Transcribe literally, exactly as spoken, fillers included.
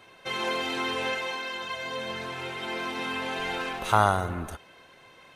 پند